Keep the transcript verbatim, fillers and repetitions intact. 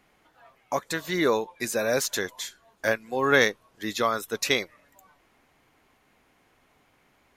Octavio is arrested and Murray rejoins the team.